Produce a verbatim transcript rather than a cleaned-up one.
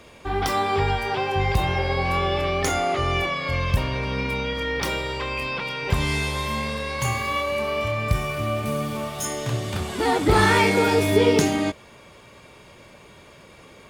The blind will see.